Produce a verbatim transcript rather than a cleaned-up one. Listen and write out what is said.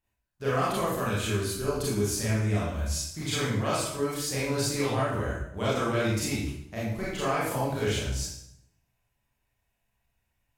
Their outdoor furniture is built to withstand the elements, featuring rust-proof stainless steel hardware, weather-ready teak, and quick-dry foam cushions.